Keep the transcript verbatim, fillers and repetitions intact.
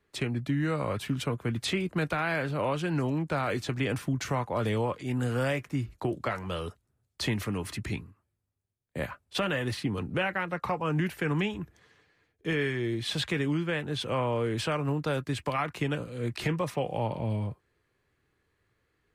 temmelig dyre og tvivlsom kvalitet, men der er altså også nogen, der etablerer en food truck og laver en rigtig god gang mad til en fornuftig penge. Ja, sådan er det, Simon. Hver gang der kommer et nyt fænomen, øh, så skal det udvandes, og øh, så er der nogen, der desperat kender, øh, kæmper for at,